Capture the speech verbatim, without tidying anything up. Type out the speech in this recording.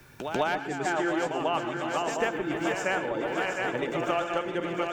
Black and Mysterio lobby Stephanie via satellite, and if you thought W W E